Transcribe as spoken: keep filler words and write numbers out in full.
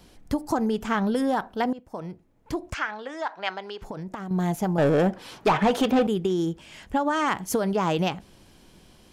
ทุกคนมีทางเลือกและมีผลทุกทางเลือกเนี่ยมันมีผลตามมาเสมออยากให้คิดให้ดีๆเพราะว่าส่วนใหญ่เนี่ย